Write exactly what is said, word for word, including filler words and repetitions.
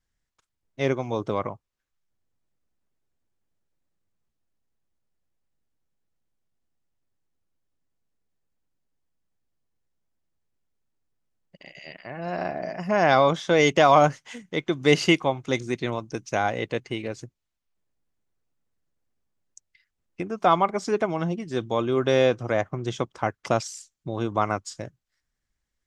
এরকম বলতে পারো। আহ, হ্যাঁ অবশ্য এটা অ- একটু বেশি কমপ্লেক্সিটির মধ্যে যায়, এটা ঠিক আছে। কিন্তু তো আমার কাছে যেটা মনে হয় কি, যে বলিউডে ধরো এখন যেসব থার্ড ক্লাস মুভি বানাচ্ছে,